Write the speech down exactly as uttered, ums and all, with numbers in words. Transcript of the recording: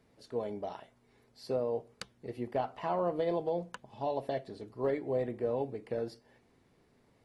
is going by. So if you've got power available, a Hall effect is a great way to go, because